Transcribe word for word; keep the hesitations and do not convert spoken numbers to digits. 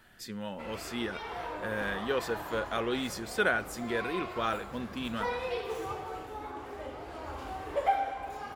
ossia eh, Joseph Aloysius Ratzinger, il quale continua